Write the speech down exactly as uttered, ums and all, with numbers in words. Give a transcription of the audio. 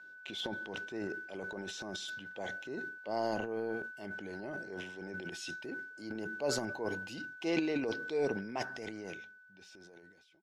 qui sont portés à la connaissance du parquet par un plaignant, et vous venez de le citer. Il n'est pas encore dit quel est l'auteur matériel de ces allégations.